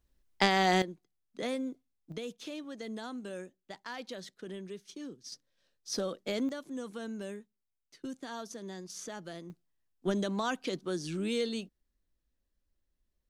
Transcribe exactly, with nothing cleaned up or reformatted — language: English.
And then they came with a number that I just couldn't refuse. So end of November two thousand seven, when the market was really